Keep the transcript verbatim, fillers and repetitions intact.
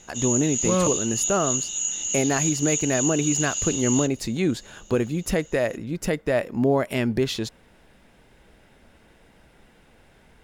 doing anything, well, twiddling his thumbs, and now he's making that money. He's not putting your money to use. But if you take that, if you take that more ambitious